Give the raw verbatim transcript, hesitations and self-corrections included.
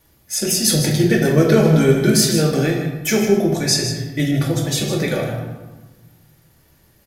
Celles-ci sont équipées d'un moteur de deux cylindrés turbo-compressé et d'une transmission intégrale.